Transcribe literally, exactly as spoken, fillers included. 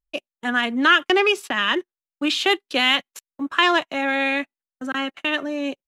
and I'm not going to be sad. We should get compiler error because I apparently